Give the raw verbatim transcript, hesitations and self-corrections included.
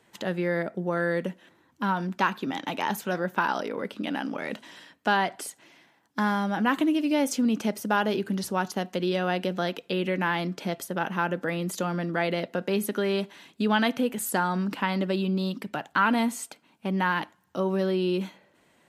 of your Word um, document, I guess, whatever file you're working in on Word. But um, I'm not going to give you guys too many tips about it. You can just watch that video. I give like eight or nine tips about how to brainstorm and write it. But basically, you want to take some kind of a unique but honest and not overly